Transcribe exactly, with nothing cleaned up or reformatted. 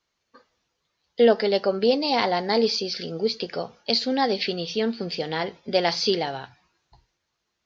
Lo que le conviene al análisis lingüístico es una definición funcional de la sílaba.